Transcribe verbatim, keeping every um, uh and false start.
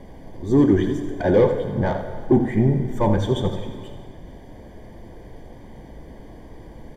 zoologiste alors qu'il n'a aucune formation scientifique.